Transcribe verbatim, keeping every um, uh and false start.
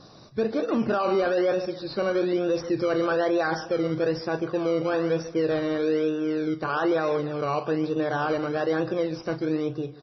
Perché non provi a vedere se ci sono degli investitori magari esteri interessati comunque a investire in Italia o in Europa in generale, magari anche negli Stati Uniti?